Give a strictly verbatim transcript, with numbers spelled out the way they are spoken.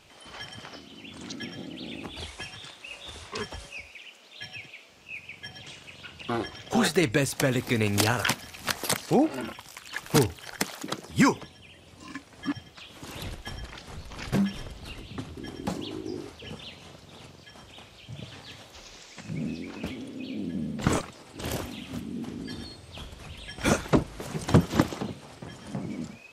Who's the best pelican in Yara? Who? Who? You!